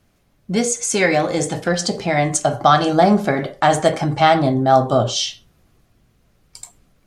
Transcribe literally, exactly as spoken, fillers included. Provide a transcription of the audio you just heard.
This serial is the first appearance of Bonnie Langford as the companion Mel Bush.